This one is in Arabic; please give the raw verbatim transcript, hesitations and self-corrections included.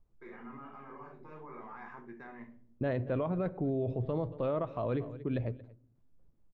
يعني انا انا لوحدي طيب ولا معايا حد تاني؟ لا، انت لوحدك وحطام الطياره حواليك في كل حته.